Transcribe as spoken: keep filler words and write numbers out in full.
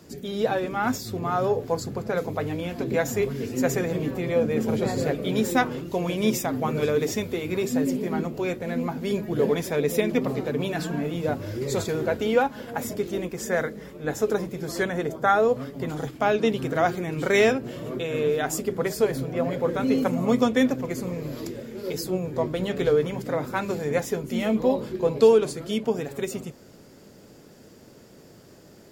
Y además, sumado, por supuesto, al acompañamiento que hace se hace desde el Ministerio de Desarrollo Social. INISA, como INISA, cuando el adolescente egresa del sistema no puede tener más vínculo con ese adolescente porque termina su medida socioeducativa, así que tienen que ser las otras instituciones del Estado que nos respalden y que trabajen en red, eh, así que por eso es un día muy importante y estamos muy contentos porque es un... es un convenio que lo venimos trabajando desde hace un tiempo con todos los equipos de las tres instituciones.